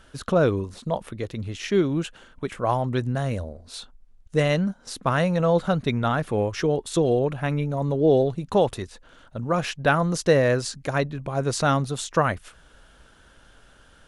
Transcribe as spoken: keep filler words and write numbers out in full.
his clothes, not forgetting his shoes, which were armed with nails. Then, spying an old hunting knife or short sword hanging on the wall, he caught it, and rushed down the stairs, guided by the sounds of strife.